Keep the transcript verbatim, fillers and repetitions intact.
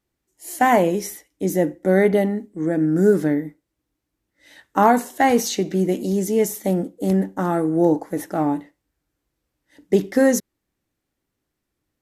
Faith is a burden remover. Our faith should be the easiest thing in our walk with God. Because